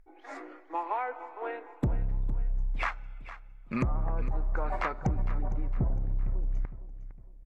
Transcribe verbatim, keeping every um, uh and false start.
My heart went. My heart just got stuck between these.